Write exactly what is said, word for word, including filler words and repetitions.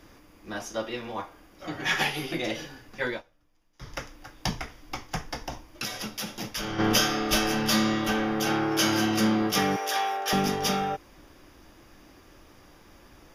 mess it up even more. Alright. Okay, here we go.